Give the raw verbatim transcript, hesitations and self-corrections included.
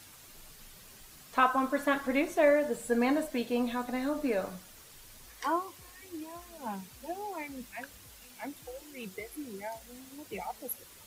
Top one percent producer, this is Amanda speaking. How can I help you? Oh, yeah. No, I'm, I'm, I'm totally busy. Yeah, I'm at the office.